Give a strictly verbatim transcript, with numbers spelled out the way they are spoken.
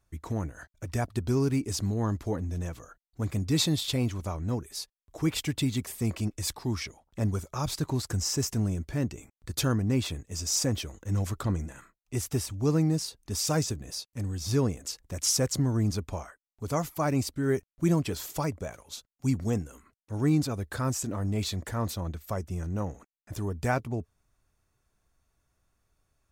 Corner, adaptability is more important than ever. When conditions change without notice, quick strategic thinking is crucial, and with obstacles consistently impending, determination is essential in overcoming them. It's this willingness, decisiveness, and resilience that sets Marines apart. With our fighting spirit, we don't just fight battles, we win them. Marines are the constant our nation counts on to fight the unknown, and through adaptable